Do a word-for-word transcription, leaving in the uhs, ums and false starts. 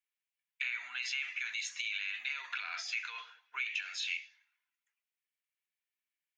È un esempio di stile neoclassico Regency.